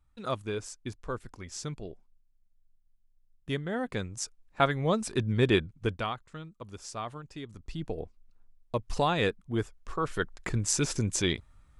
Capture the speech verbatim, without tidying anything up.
of this is perfectly simple. The Americans, having once admitted the doctrine of the sovereignty of the people, apply it with perfect consistency.